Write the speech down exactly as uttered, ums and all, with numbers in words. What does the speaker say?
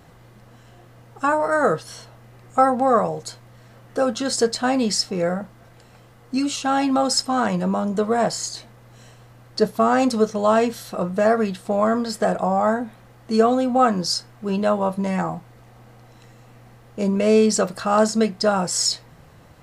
Our Earth, our world, though just a tiny sphere, you shine most fine among the rest, defined with life of varied forms that are the only ones we know of now. In maze of cosmic dust,